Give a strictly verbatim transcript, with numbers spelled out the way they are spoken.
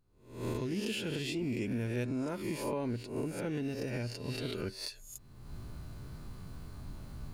Politische Regimegegner werden nach wie vor mit unverminderter Härte unterdrückt.